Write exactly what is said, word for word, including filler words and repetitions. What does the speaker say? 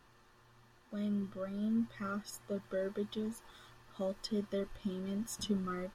When Brain passed, the Burbages halted their payments to Mark.